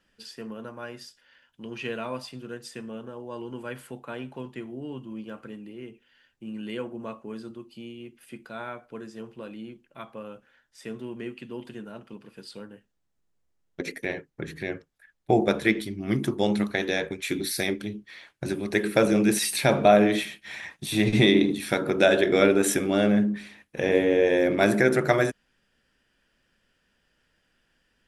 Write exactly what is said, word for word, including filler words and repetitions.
semana, mas no geral, assim, durante a semana, o aluno vai focar em conteúdo, em aprender, em ler alguma coisa, do que ficar, por exemplo, ali apa- sendo meio que doutrinado pelo professor, né? Pode crer, pode crer. Pô, Patrick, muito bom trocar ideia contigo sempre, mas eu vou ter que fazer um desses trabalhos de, de faculdade agora da semana. É, mas eu quero trocar mais